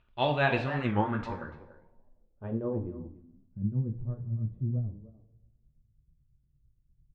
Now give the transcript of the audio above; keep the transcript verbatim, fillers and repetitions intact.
All that is only momentary. I know you. I know his heart only too well.